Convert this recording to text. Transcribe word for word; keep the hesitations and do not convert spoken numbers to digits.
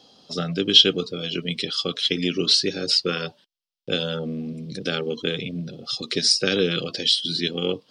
زنده بشه با توجه به اینکه خاک خیلی رسی هست و در واقع این خاکستر آتش سوزی ها